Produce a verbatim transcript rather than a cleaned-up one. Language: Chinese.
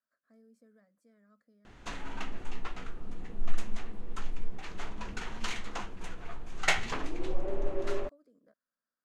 还有一些软件，然后可以让。coding 的，